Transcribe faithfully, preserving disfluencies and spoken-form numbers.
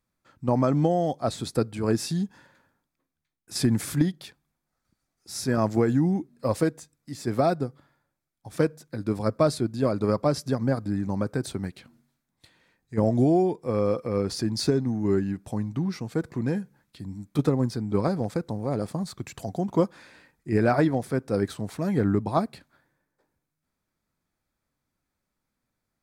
Normalement, à ce stade du récit, c'est une flic, c'est un voyou. En fait, il s'évade. En fait, elle devrait pas se dire, elle devrait pas se dire merde, il est dans ma tête ce mec. Et en gros, euh, euh, c'est une scène où euh, il prend une douche en fait, Clooney, qui est une, totalement une scène de rêve en fait, en vrai à la fin, ce que tu te rends compte quoi. Et elle arrive en fait avec son flingue, elle le braque.